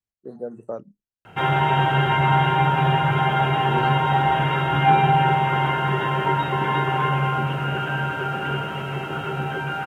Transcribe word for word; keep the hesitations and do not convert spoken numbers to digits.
جامد فعلا.